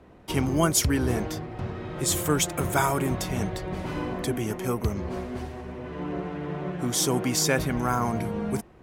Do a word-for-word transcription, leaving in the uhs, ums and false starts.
Him once relent his first avowed intent to be a pilgrim. Whoso beset him round with